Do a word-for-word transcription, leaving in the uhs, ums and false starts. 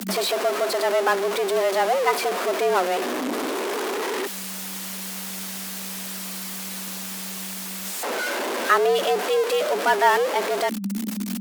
শিকড় পচে যাবে বা গুটি ঝরে যাবে, গাছের ক্ষতি হবে। আমি এই তিনটি উপাদান এক লিটার